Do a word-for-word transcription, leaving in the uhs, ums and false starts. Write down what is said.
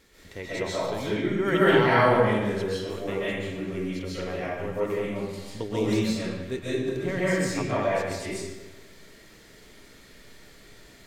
Take off. So you're, you're empowering them to what things you believe is going to happen, what they believe in. The, the, the parents see how that is.